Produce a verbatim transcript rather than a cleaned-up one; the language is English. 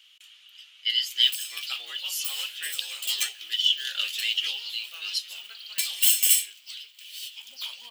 It is named for Ford C. Frick, former commissioner of Major League Baseball.